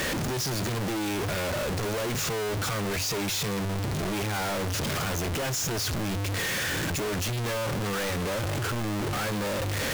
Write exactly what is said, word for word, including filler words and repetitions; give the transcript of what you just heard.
This is going to be a delightful conversation. We have as a guest this week Georgina Miranda, who I met